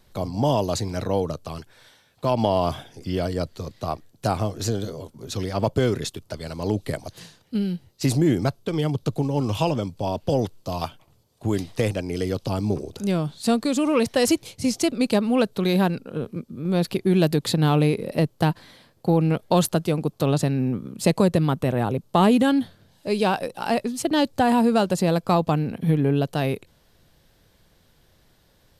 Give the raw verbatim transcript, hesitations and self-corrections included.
maalla sinne roudataan kamaa ja, ja tota, tämähän, se, se oli aivan pöyristyttäviä nämä lukemat. Mm. Siis myymättömiä, mutta kun on halvempaa polttaa kuin tehdä niille jotain muuta. Joo, se on kyllä surullista. Ja sitten siis se, mikä mulle tuli ihan myöskin yllätyksenä oli, että kun ostat jonkun tuollaisen sekoitemateriaalipaidan ja se näyttää ihan hyvältä siellä kaupan hyllyllä tai